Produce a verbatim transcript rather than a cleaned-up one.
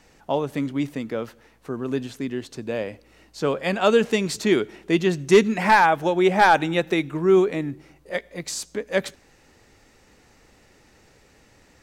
All the things we think of for religious leaders today. So, and other things too. They just didn't have what we had, and yet they grew in exp- exp-